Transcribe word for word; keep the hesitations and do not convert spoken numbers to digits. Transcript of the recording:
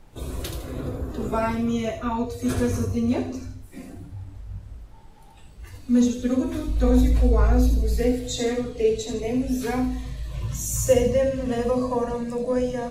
Това ми е аутфита за денят. Между другото, този коланс го взех вчера от Ейч енд Ем за седем лева, хора, много е як.